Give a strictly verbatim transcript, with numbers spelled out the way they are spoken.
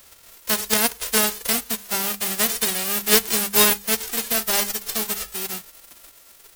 Das Jagdschloss Entnesau in Wesseling wird ihm wohl fälschlicherweise zugeschrieben.